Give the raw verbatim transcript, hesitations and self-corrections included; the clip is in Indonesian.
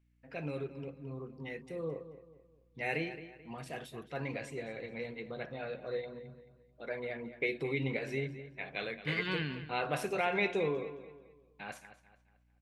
kan nurut nurutnya itu nyari masa ada sultan nih nggak sih ya, yang, yang ibaratnya orang yang orang yang pay to win nih nggak sih. Nah, kalau kayak gitu Mm-mm. ah, pasti tuh rame tuh. Nah,